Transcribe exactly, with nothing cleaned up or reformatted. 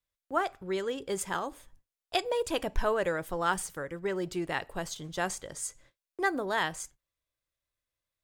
What really is health? It may take a poet or a philosopher to really do that question justice. Nonetheless,